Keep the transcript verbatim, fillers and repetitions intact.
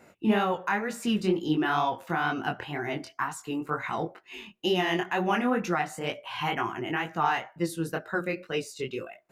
You know, I received an email from a parent asking for help, and I want to address it head on. And I thought this was the perfect place to do it.